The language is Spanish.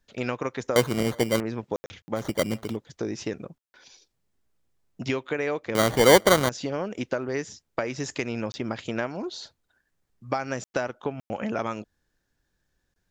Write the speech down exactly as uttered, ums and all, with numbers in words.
Y no creo que Estados Unidos tenga el mismo poder, básicamente es lo que estoy diciendo. Yo creo que va a ser otra nación y tal vez países que ni nos imaginamos van a estar como en la vanguardia.